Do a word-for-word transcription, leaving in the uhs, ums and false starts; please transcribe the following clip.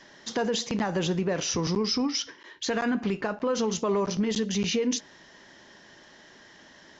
estar destinades a diversos usos, seran aplicables els valors més exigents